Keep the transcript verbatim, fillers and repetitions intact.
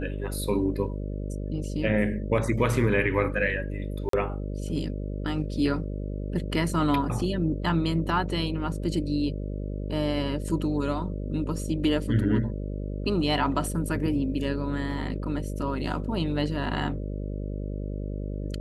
in assoluto. Sì, sì. E quasi quasi me le riguarderei addirittura. Sì, anch'io, perché sono Ah, sì am- ambientate in una specie di eh, futuro, un possibile futuro. mhm. Quindi era abbastanza credibile come, come storia. Poi invece